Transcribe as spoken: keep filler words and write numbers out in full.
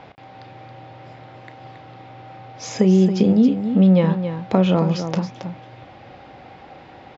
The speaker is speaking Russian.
Соедини меня, пожалуйста.